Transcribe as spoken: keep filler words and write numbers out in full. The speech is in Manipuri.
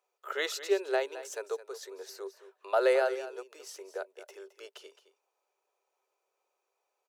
ꯈ꯭ꯔꯤꯁꯇꯤꯌꯟ ꯂꯥꯏꯅꯤꯡ ꯁꯟꯗꯣꯛꯄꯁꯤꯡꯅꯁꯨ ꯃꯂꯌꯥꯂꯤ ꯅꯨꯄꯤꯁꯤꯡꯗ ꯏꯊꯤꯜ ꯄꯤꯈꯤ꯫